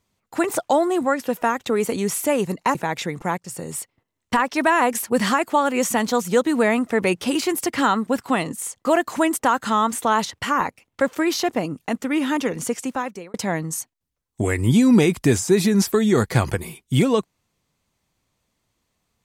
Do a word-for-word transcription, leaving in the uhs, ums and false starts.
Quince only works with factories that use safe and manufacturing practices. Pack your bags with high-quality essentials you'll be wearing for vacations to come with Quince. Go to quince.com slash pack for free shipping and three sixty-five day returns. When you make decisions for your company, you look